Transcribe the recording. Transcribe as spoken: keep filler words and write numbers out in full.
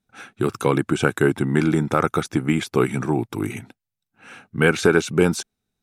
jotka oli pysäköity millin tarkasti viistoihin ruutuihin. Mercedes-Benz